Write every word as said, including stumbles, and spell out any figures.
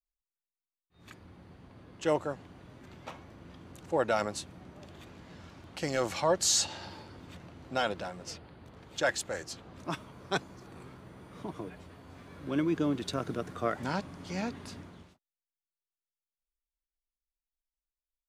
Joker. Four of diamonds. King of hearts. Nine of diamonds. Jack of spades. Oh. When are we going to talk about the car? Not yet.